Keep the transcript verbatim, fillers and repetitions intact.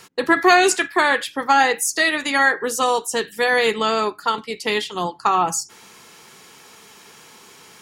The proposed approach provides state-of-the-art results at very low computational cost.